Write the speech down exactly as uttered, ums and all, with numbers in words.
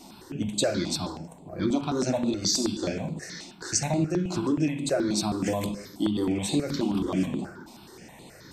입장에서 영접하는 사람들이 있으니까요. 그 사람들, 그분들 입장에서 한번 이 내용을 생각해 보는 겁니다.